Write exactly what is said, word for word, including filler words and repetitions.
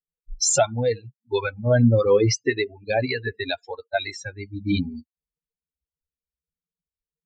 Samuel gobernó el noroeste de Bulgaria desde la fortaleza de Vidin.